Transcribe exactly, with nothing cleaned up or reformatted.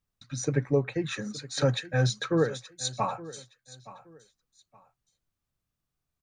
specific locations such as tourist spots.